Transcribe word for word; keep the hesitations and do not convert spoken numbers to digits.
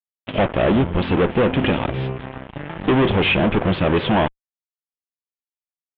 trois tailles pour s'adapter à toutes les races. Et votre chien peut conserver son